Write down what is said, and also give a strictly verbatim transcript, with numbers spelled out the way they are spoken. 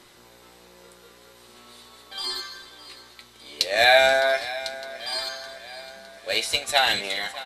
Yeah. Wasting time here.